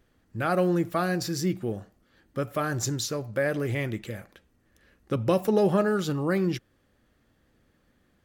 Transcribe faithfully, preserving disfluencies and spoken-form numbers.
not only finds his equal, but finds himself badly handicapped. The buffalo hunters and rangers